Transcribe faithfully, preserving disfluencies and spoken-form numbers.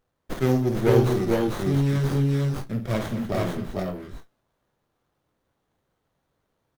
filled with roses, roses, seniors, and passion flowers.